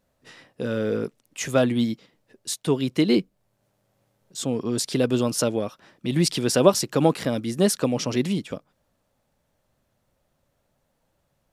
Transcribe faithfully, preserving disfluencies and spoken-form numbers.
euh, tu vas lui storyteller son, euh, ce qu'il a besoin de savoir. Mais lui, ce qu'il veut savoir, c'est comment créer un business, comment changer de vie, tu vois.